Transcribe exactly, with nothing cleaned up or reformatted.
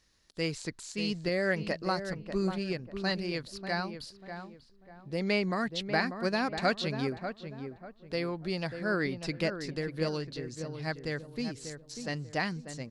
They succeed there and get lots of booty and plenty of scalps. They may march back without touching you. They will be in a hurry to get to their villages and have their feasts and dancing.